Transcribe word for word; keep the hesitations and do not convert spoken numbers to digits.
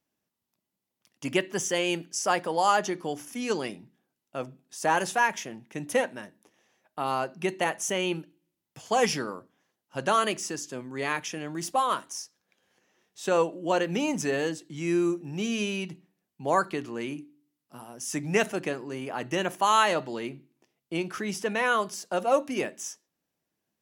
to get the same psychological feeling of satisfaction, contentment, uh, get that same pleasure, hedonic system, reaction and response. So what it means is you need markedly, uh, significantly, identifiably increased amounts of opiates.